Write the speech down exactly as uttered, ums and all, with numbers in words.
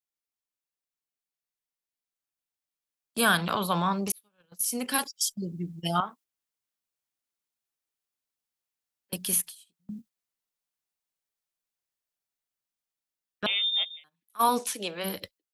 Yani, o zaman bir sorarız. Şimdi kaç kişiyiz biz ya? sekiz kişi. altı gibi